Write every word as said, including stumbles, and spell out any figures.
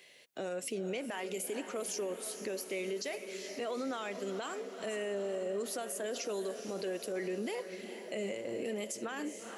e, filmi, belgeseli Crossroads gösterilecek ve onun ardından e, Vuslat Saraçoğlu moderatörlüğünde e, yönetmen